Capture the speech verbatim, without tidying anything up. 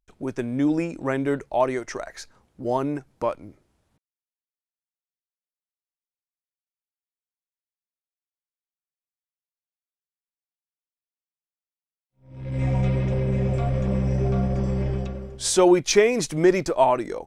with the newly rendered audio tracks. One button. So we changed MIDI to audio.